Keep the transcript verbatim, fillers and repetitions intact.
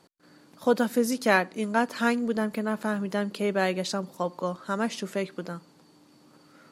خداحافظی کرد. اینقدر هنگ بودم که نفهمیدم کی برگشتم خوابگاه. همش تو فکر بودم.